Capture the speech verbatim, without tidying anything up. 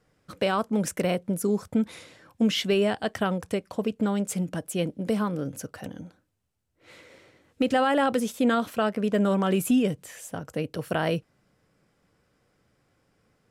nach Beatmungsgeräten suchten, um schwer erkrankte Covid neunzehn Patienten behandeln zu können. Mittlerweile habe sich die Nachfrage wieder normalisiert, sagt Reto Frey.